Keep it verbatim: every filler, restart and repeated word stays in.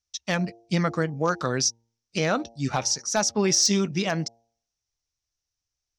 and immigrant workers, and you have successfully sued the M T